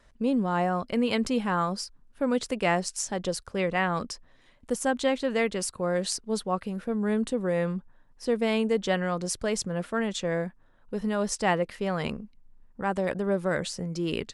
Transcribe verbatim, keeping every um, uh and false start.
Meanwhile, in the empty house, from which the guests had just cleared out, the subject of their discourse was walking from room to room, surveying the general displacement of furniture, with no ecstatic feeling. Rather the reverse, indeed.